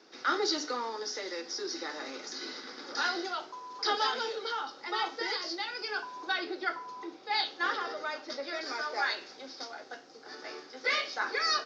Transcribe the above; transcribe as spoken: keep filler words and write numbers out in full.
I'ma just go on and say that Susie got her ass beat. I don't give a come on from some house. And I said I'd never get up about you because you're fake. I have a right to defend myself. You're so right. You're so right. But you can say, just bitch, stop. You're